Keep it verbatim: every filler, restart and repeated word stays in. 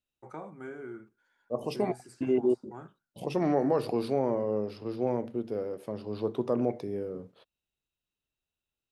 cas, mais, euh, Bah, mais franchement, c'est ce que je euh, pense. Ouais. franchement, moi, moi, je rejoins, euh, je rejoins un peu, ta- enfin, je rejoins totalement tes, euh,